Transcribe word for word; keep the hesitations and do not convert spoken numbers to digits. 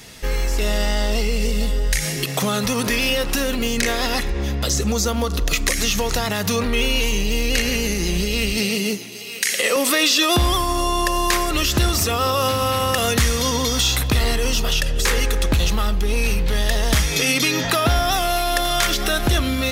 E quando o dia terminar, fazemos amor, depois podes voltar a dormir. Eu vejo nos teus olhos que queres mais, eu sei que tu queres my baby. Baby, encosta-te a mim.